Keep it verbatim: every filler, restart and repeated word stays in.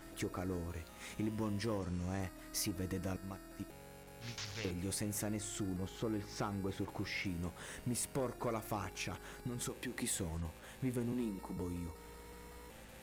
Dio calore, il buongiorno, eh, si vede dal mattino. Mi sveglio senza nessuno, solo il sangue sul cuscino. Mi sporco la faccia, non so più chi sono. Vivo in un incubo io.